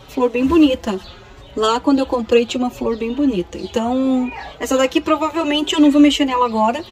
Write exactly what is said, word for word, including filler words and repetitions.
flor bem bonita. Lá quando eu comprei tinha uma flor bem bonita. Então, essa daqui provavelmente eu não vou mexer nela agora.